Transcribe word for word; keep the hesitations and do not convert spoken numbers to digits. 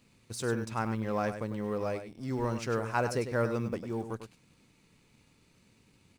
a certain time in your life when you were like, you were unsure how to take care of them, but you over